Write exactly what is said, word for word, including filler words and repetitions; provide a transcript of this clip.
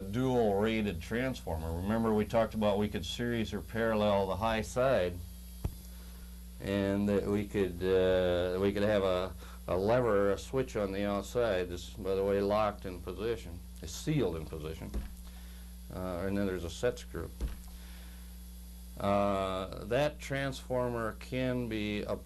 dual rated transformer. Remember we talked about we could series or parallel the high side, and that we could uh, we could have a, a lever, a switch on the outside that's, by the way, locked in position. It's sealed in position, uh, and then there's a set screw. Uh, that transformer can be